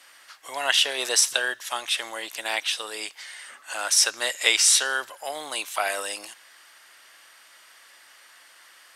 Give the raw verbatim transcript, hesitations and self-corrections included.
We want to show you this third function where you can actually uh, submit a serve-only filing.